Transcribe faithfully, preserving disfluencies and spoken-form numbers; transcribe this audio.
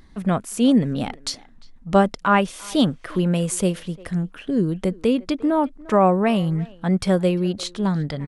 I've not seen them yet, but I think we may safely conclude that they did not draw rein until they reached London.